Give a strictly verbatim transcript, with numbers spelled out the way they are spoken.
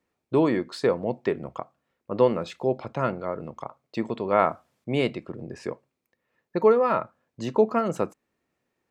どういう癖を持っているのか、どんな思考パターンがあるのかということが見えてくるんですよ。で、これは自己観察、